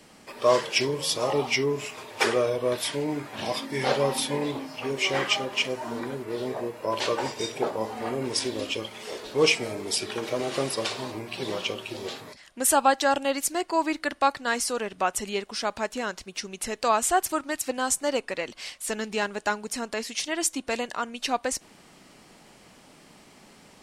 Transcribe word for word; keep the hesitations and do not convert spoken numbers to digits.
Տաք ջուր, սառը ջուր, ջրահեռացում, աղբի հեռացում եւ շատ-շատ-շատ բաներ, որոնք որ պարտադիր պետք է պահպանել մսի վաճառ, ոչ միայն մսի, կենդանական ծագման հումքի վաճառքի վրա։ Մսավաճառներից մեկը Ով իր կրպակն այսօր էր բացել երկու շաբաթյա ընդմիջումից հետո ասաց, որ մեծ վնասներ է կրել։ Սննդի անվտանգության տեսուչները ստիպել են անմիջապես